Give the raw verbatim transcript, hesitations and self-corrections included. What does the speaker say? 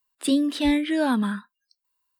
今天热吗？